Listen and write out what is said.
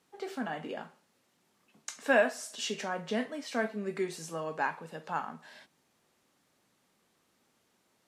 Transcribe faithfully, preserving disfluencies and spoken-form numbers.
a different idea. First, she tried gently stroking the goose's lower back with her palm.